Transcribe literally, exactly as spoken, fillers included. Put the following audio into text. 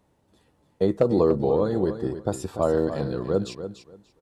A toddler boy with a pacifier and a red shirt